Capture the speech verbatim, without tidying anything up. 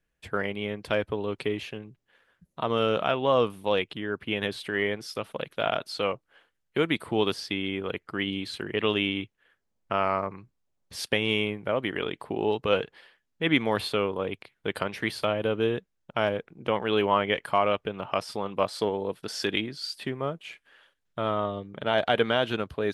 Mediterranean type of location. I'm a I love like European history and stuff like that. So it would be cool to see like Greece or Italy, um, Spain. That would be really cool, but maybe more so like the countryside of it. I don't really want to get caught up in the hustle and bustle of the cities too much. Um, and I, I'd imagine a place